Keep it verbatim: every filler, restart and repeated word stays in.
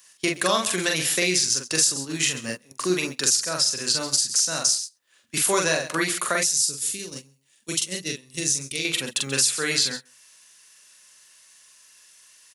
He had gone through many phases of disillusionment, including disgust at his own success, before that brief crisis of feeling which ended in his engagement to Miss Fraser.